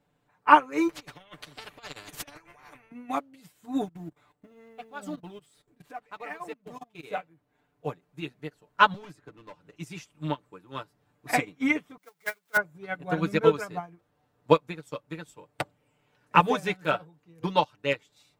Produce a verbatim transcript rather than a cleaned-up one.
Além de rock, isso era uma, um absurdo. Um, é quase um blues. Sabe? Agora é você um blues, por quê? Sabe? Olha, veja só, a música do Nordeste, existe uma coisa, uma, o é seguinte, isso que eu quero trazer agora então, vou dizer no meu você. trabalho. Veja só, veja só. A é música do Nordeste,